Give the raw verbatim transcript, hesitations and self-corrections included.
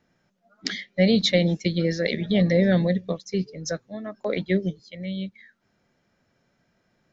naricaye nitegereza ibigenda biba muri politiki nza kubona ko igihugu gikeneye